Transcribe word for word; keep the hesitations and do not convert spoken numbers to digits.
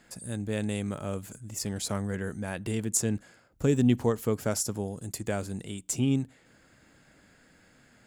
and band name of the singer-songwriter Matt Davidson, played the Newport Folk Festival in two thousand eighteen.